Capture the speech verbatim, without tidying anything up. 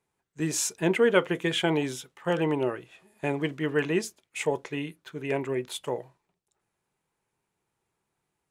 This Android application is preliminary and will be released shortly to the Android store.